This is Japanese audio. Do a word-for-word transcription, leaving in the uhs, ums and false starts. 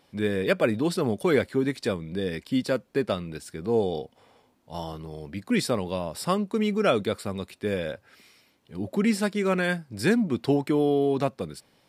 でやっぱりどうしても声が聞こえてきちゃうんで聞いちゃってたんですけど、あのびっくりしたのがさん組ぐらいお客さんが来て、送り先がね全部東京だったんです。